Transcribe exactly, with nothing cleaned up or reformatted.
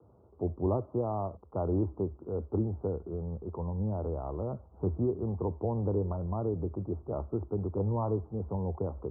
populația care este prinsă în economia reală să fie într-o pondere mai mare decât este astăzi, pentru că nu are cine să o înlocuiască.